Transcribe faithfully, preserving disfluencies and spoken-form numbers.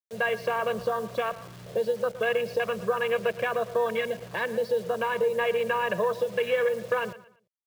Day silence on top. This is the thirty-seventh running of the Californian, and this is the nineteen eighty-nine Horse of the Year in front.